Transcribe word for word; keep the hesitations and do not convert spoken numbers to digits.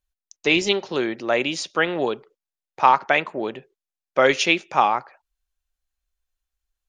These include Ladies Spring Wood, Parkbank Wood, Beauchief Park,